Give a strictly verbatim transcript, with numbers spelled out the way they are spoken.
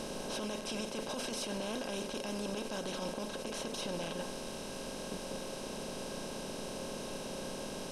Son activité professionnelle a été animée par des rencontres exceptionnelles.